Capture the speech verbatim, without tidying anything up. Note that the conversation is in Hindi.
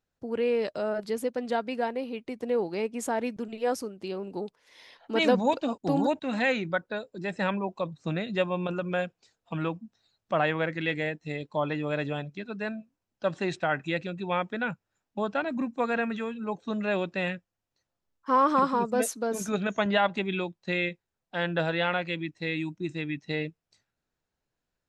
पूरे अ, जैसे पंजाबी गाने हिट इतने हो गए कि सारी दुनिया सुनती है उनको। नहीं मतलब वो तो तुम। वो तो है ही, बट जैसे हम लोग कब सुने, जब मतलब मैं हम लोग पढ़ाई वगैरह के लिए गए थे, कॉलेज वगैरह ज्वाइन किए, तो देन तब से स्टार्ट किया, क्योंकि वहाँ पे ना वो होता है ना ग्रुप वगैरह में जो लोग सुन रहे होते हैं, हाँ हाँ क्योंकि हाँ, उसमें बस क्योंकि बस। उसमें पंजाब के भी लोग थे, एंड हरियाणा के भी थे, यूपी से भी थे,